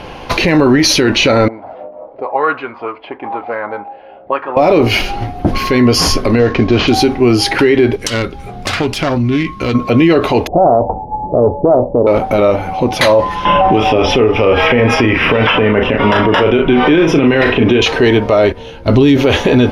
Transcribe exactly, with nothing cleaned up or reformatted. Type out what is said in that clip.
camera research on the origins of chicken divan, and like a lot of famous American dishes, it was created at a hotel, New, a New York hotel. Oh, at a, at a hotel with a sort of a fancy French name, I can't remember, but it, it is an American dish created by, I believe, an